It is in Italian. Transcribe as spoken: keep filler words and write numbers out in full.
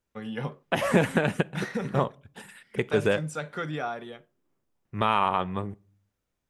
io. No, che Senti cos'è? un sacco di aria. Ma, ma